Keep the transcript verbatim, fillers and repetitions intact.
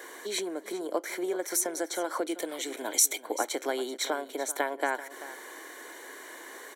Žím k ní od chvíle, co jsem začala chodit na žurnalistiku a četla její články na stránkách